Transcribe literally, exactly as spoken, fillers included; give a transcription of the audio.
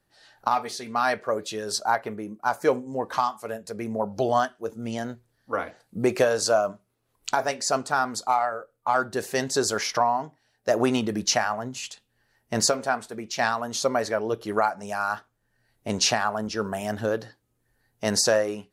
Obviously, my approach is I can be, I feel more confident to be more blunt with men. Right. Because um, I think sometimes our our defenses are strong, that we need to be challenged. And sometimes to be challenged, somebody's got to look you right in the eye and challenge your manhood and say,